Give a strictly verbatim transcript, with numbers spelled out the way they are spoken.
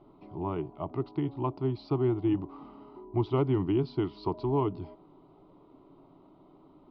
lai aprakstītu Latvijas sabiedrību. Mūsu raidījuma viesis ir socioloģe